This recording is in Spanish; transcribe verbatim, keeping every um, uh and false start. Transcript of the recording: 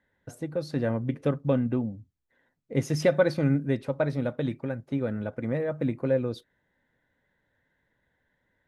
Fantásticos se llama Víctor Von Doom. Ese sí apareció, en- de hecho apareció en la película antigua, en la primera película de los